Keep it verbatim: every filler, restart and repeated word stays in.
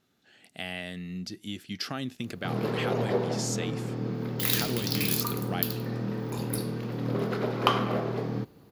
And if you try and think about how do I be safe, how do I do this the right way,